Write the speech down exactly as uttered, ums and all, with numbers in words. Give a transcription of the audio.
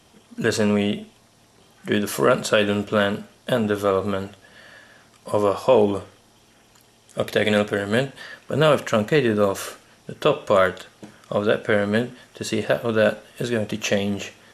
lesson we do the front siding plan and development of a whole octagonal pyramid, but now I've truncated off the top part of that pyramid to see how that is going to change